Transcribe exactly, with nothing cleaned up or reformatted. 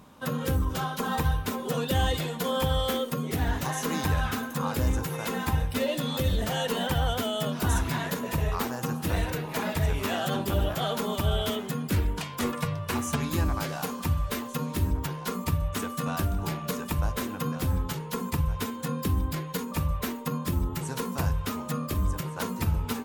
ولا يمر حصريا على زفان كل الهنا حصريا على زفان يا أمر أمر حصريا على زفاتكم زفات المملكة زفاتكم زفات المملكة.